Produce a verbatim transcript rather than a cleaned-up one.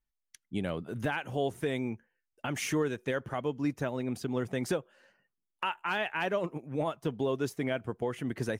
you know, that whole thing, I'm sure that they're probably telling him similar things. So I, I, I don't want to blow this thing out of proportion because I